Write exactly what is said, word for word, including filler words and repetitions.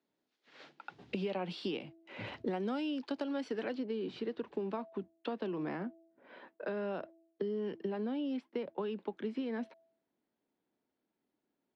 ierarhie. La noi toată lumea se trage de șireturi cumva cu toată lumea. La noi este o ipocrizie în asta